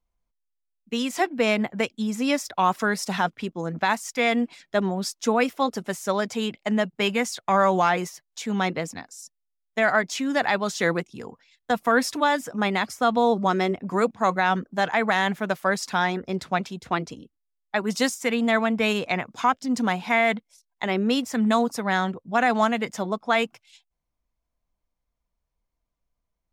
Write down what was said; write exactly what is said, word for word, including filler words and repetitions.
These have been the easiest offers to have people invest in, the most joyful to facilitate, and the biggest R O Is to my business. There are two that I will share with you. The first was my Next Level Woman group program that I ran for the first time in twenty twenty. I was just sitting there one day and it popped into my head and I made some notes around what I wanted it to look like.